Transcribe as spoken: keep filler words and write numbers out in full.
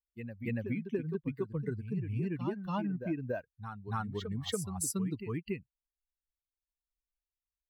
என்ன வீட்டுல இருந்து பிக்கப் பண்றதுக்கு நேரடியா கார் அனுப்பி இருந்தார். நான் ஒரு நிமிஷம் அசந்து போயிட்டேன்.